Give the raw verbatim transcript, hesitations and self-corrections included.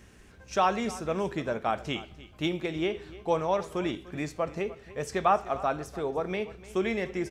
चालीस रनों की दरकार थी। टीम के लिए कॉनोर सोली क्रीज पर थे। इसके बाद अड़तालीसवें ओवर में सोली ने तीस